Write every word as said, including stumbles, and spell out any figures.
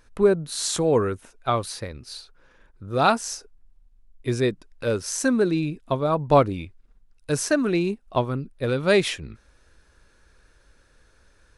upward soareth our sense. Thus is it a simile of our body, a simile of an elevation.